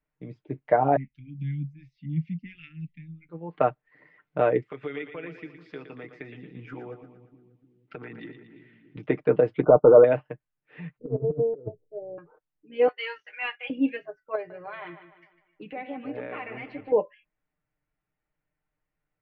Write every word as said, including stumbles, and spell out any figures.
e me explicar e tudo, aí eu desisti e fiquei lá até a hora que eu voltar. Aí foi, foi meio que parecido com o seu também, que você enjoa também de, de ter que tentar explicar pra galera. Meu Deus, meu, é terrível essas coisas, não é? E pior que é muito É caro, né? muito. Tipo,